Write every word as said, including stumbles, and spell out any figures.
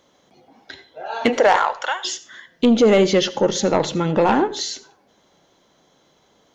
Entre altres, ingereix escorça dels manglars.